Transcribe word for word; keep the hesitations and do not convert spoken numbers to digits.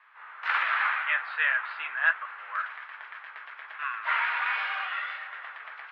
Can't say I've seen that before. Hmm.